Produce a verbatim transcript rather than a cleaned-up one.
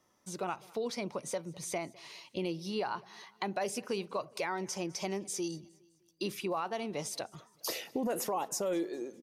has gone up fourteen point seven percent in a year, and basically you've got guaranteed tenancy if you are that investor. Well, that's right. So